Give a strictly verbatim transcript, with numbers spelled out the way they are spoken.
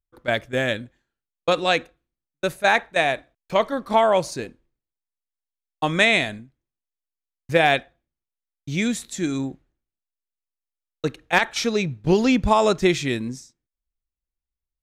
back then. But like the fact that Tucker Carlson, a man that used to like actually bully politicians